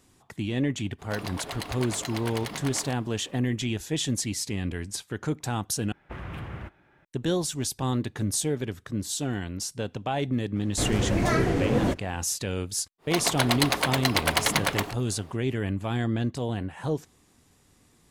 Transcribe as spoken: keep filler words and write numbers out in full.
the Energy Department's proposed rule to establish energy efficiency standards for cooktops and the bills respond to conservative concerns that the Biden administration could ban gas stoves based on new findings that they pose a greater environmental and health